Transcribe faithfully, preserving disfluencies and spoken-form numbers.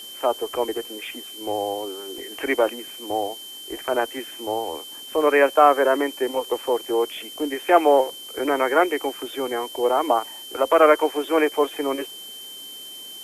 fatto come l'etnicismo, il tribalismo, il fanatismo, sono realtà veramente molto forti oggi. Quindi siamo in una grande confusione ancora, ma la parola confusione forse non è